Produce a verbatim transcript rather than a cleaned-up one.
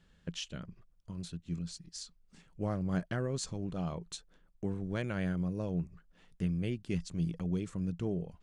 "Catch them," answered Ulysses, "while my arrows hold out, or when I am alone. They may get me away from the door,